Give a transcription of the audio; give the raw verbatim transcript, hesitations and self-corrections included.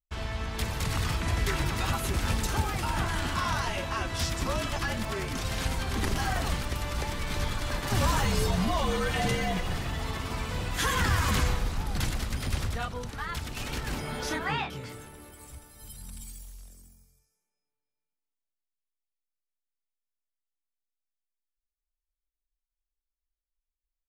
I am strong and brave. Double triple kill.